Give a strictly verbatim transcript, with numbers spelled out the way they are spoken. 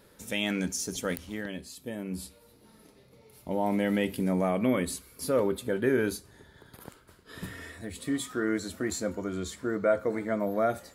fan that sits right here and it spins along there making a loud noise. So what you got to do is, there's two screws. It's pretty simple. There's a screw back over here on the left